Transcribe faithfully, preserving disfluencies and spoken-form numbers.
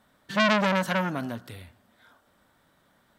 힘들게 하는 사람을 만날 때